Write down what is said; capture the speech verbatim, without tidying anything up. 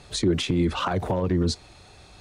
to achieve high quality results